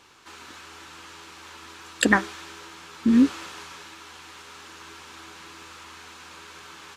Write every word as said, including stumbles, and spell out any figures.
Kenapa? Hmm?